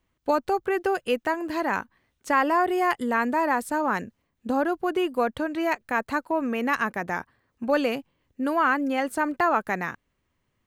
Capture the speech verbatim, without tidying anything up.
ᱯᱚᱛᱚᱵ ᱨᱮᱫᱚ ᱮᱛᱟᱝ ᱫᱷᱟᱨᱟ ᱪᱟᱞᱟᱣ ᱨᱮᱭᱟᱜ ᱞᱟᱸᱫᱟ ᱨᱟᱥᱟᱣᱟᱱ ᱫᱷᱚᱨᱚᱯᱚᱫᱤ ᱜᱚᱴᱷᱚᱱ ᱨᱮᱭᱟᱜ ᱠᱟᱛᱷᱟ ᱠᱚ ᱢᱮᱱᱟᱜ ᱟᱠᱟᱫᱟ ᱵᱚᱞᱮ ᱱᱚᱶᱟ ᱧᱮᱞᱥᱟᱢᱴᱟᱣ ᱟᱠᱟᱱᱟ ᱾